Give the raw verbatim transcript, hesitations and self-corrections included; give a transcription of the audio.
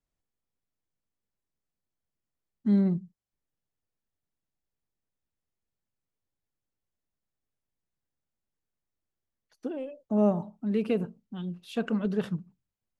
امم. اه، ليه كده؟ يعني شكله معد رخم.